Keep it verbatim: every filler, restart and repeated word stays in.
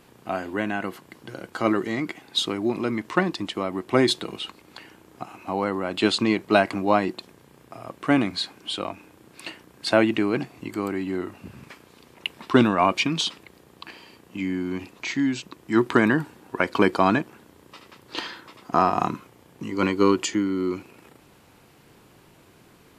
I ran out of the color ink, so it won't let me print until I replace those. Um, however, I just need black and white uh, printings, so that's how you do it. You go to your printer options, you choose your printer, right click on it. Um, you're going to go to